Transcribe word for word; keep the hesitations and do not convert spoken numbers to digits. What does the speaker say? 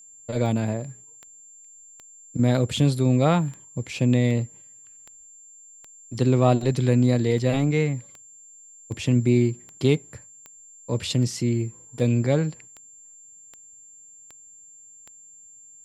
क्या गाना है? मैं ऑप्शंस दूंगा। ऑप्शन ए, दिल वाले दुल्हनिया ले जाएंगे। Option B, kick. Option C, दंगल।